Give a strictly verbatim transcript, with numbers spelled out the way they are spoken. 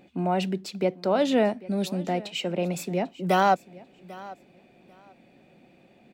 Может быть, тебе тоже нужно дать еще время себе? Да.